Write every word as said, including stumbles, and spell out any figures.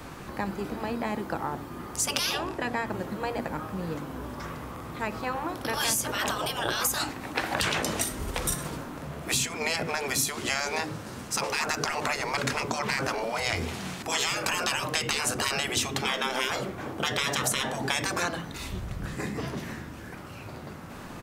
cầm thì thứ mấy đây được gọn nhóm ra ca cầm được thứ mấy để tặng học nghề hai nhóm ra ca sẽ bắt đầu đi một lỡ sao vì siêu nét năng vì siêu dương á xong ta ta còn phải mất khả năng cô ta tầm mua vậy bùa dương khả năng ta đâu tê tê sẽ thành đi vì siêu thay năng hái ra ca chạp xe bộ cái thấp hơn